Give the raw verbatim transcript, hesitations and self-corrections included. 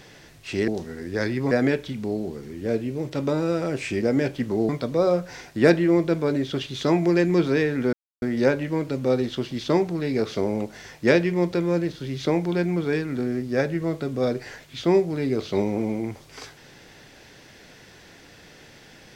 Chez il y a du bon la mère Thibault, il y a du bon tabac, chez la mère Thibault, tabac, il y a du bon tabac des saucissons pour les demoiselles, il y a du bon tabac des saucissons pour les garçons, il y a du bon tabac des saucissons pour les demoiselles, il y a du bon tabac des saucissons pour les garçons.